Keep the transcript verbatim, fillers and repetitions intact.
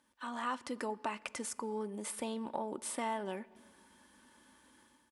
I'll have to go back to school in the same old cellar.